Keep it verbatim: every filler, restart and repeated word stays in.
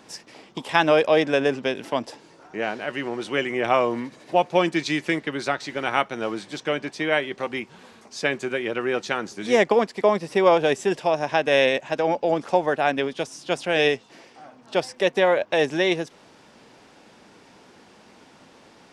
he can idle a little bit in front. Yeah, and everyone was wheeling you home. What point did you think it was actually going to happen, though? Was it just going to two out? You probably sensed that you had a real chance, did you? Yeah, going to going to two out, I still thought I had a, had Owen covered, and it was just just trying to just get there as late as